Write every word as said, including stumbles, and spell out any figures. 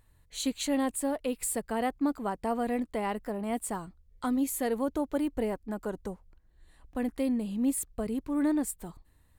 शिक्षणाचं एक सकारात्मक वातावरण तयार करण्याचा आम्ही सर्वतोपरी प्रयत्न करतो, पण ते नेहमीच परिपूर्ण नसतं.